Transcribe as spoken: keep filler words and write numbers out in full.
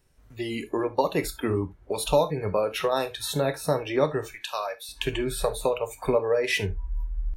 The robotics group was talking about trying to snag some geography types to do some sort of collaboration.